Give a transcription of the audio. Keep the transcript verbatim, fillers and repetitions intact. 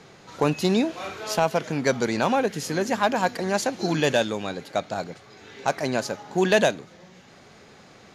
ኮንቲኒው ሳፈር ክንገብሪና ማለት ስለዚህ ሓደ ሐቀኛ ሰብ ኩውለዳለው ማለት ካብታ ሀገር ሐቀኛ ሰብ ኩውለዳለው